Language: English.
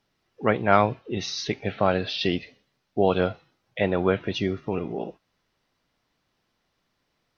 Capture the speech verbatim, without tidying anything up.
Right now it signifies shade, water, and a refuge from the world.